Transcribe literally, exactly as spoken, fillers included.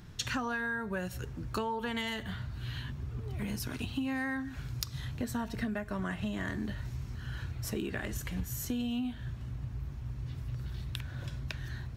color with gold in it. There it is right here. Guess I'll have to come back on my hand so you guys can see.